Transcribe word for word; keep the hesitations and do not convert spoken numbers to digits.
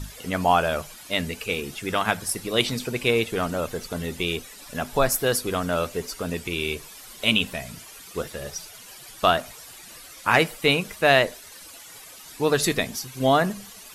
in Yamato in the cage. We don't have the stipulations for the cage. We don't know if it's going to be an apuestas. We don't know if it's going to be anything with this. But I think that, well, there's two things. One,